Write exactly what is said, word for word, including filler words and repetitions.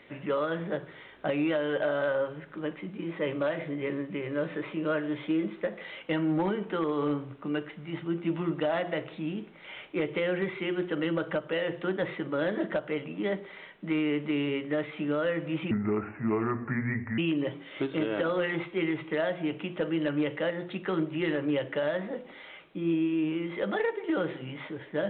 religiosa. Aí, a, a, como é que se diz, a imagem de, de Nossa Senhora do Círio é muito, como é que se diz, muito divulgada aqui. E até eu recebo também uma capela toda semana, capelinha de, de Nossa Senhora de Nossa Senhora Peregrina. Então, eles, eles trazem aqui também na minha casa, fica um dia na minha casa. E é maravilhoso isso, sabe?